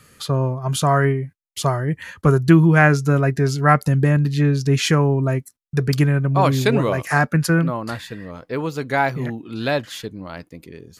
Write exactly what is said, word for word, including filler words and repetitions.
So I'm sorry, sorry, but the dude who has the like this wrapped in bandages, they show like the beginning of the movie. Oh, Shinra. What like happened to him. No, not Shinra. It was a guy who yeah. led Shinra. I think it is.